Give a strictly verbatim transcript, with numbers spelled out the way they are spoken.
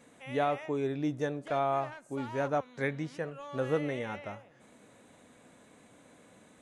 या कोई रिलीजन का कोई ज़्यादा ट्रेडिशन नज़र नहीं आता।